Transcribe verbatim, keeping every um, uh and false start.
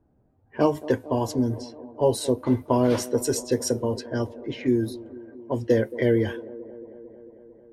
Health departments also compile statistics about health issues of their area.